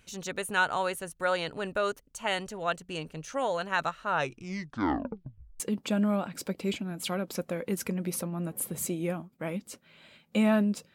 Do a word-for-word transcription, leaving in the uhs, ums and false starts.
relationship is not always as brilliant when both tend to want to be in control and have a high ego. It's a general expectation at startups that there is going to be someone that's the C E O, right? And